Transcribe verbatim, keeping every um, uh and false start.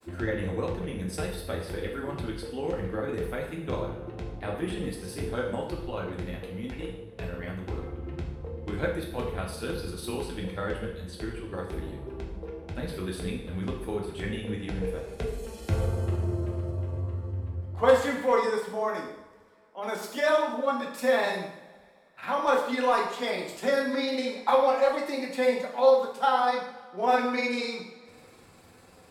creating a welcoming and safe space for everyone to explore and grow their faith in God. Our vision is to see hope multiply within our community and around the world. We hope this podcast serves as a source of encouragement and spiritual growth for you. Thanks for listening, and we look forward to journeying with you in faith. Question for you this morning. On a scale of one to ten, how much do you like change? ten meaning I want everything to change all the time. one meaning